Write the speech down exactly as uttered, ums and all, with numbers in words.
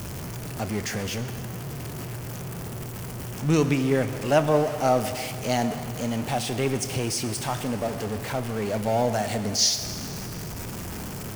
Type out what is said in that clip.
of your treasure. We will be your level of, and, and in Pastor David's case, he was talking about the recovery of all that had been